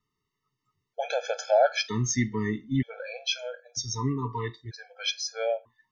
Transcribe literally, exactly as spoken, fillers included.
Unter Vertrag stand sie bei Evil Angel in Zusammenarbeit mit dem Regisseur